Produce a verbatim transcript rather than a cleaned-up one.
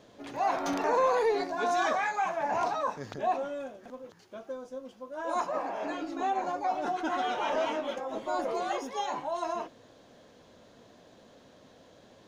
Kata saya mau sepakat. Gimana nak kau?